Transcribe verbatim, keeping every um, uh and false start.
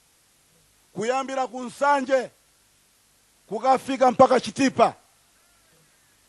kuyambira kunsanje kukafika mpaka Chitipa